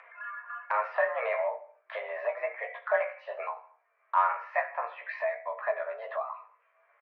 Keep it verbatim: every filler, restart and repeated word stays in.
Un seul numéro qu'ils exécutent collectivement a un certain succès auprès de l'auditoire.